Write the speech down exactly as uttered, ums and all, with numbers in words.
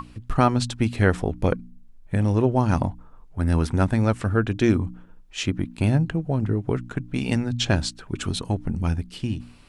I promised to be careful, but in a little while, when there was nothing left for her to do, she began to wonder what could be in the chest which was opened by the key.